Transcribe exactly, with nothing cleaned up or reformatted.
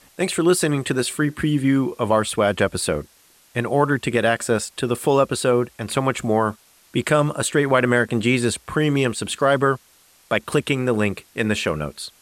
Thanks for listening to this free preview of our Swag episode. In order to get access to the full episode and so much more, become a Straight White American Jesus premium subscriber by clicking the link in the show notes.